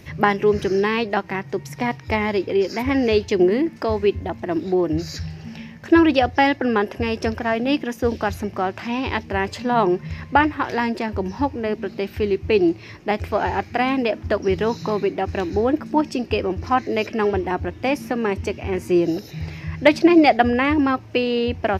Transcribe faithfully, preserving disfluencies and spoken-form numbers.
bàn rùm chùm nai đo cả tục scat ca rị rị đan này chủng ngữ covid đọc đầm buồn nông rị pel phần mặt ngày trong cõi nàyกระทรวงกอดสมกอลแท้อัตราฉลองบ้านhọลางจากกลุ่มหกในประเทศฟิลิปปินส์ได้ทว่าอัตราเด็บตกวิโรคโควิดดาวประบุนขบวนจิงเก็บบอมพอดในขนมบรรดาประเทศสมาชิกอาเซียนโดยเฉพาะเนี่ยดำน้ำมาปีประ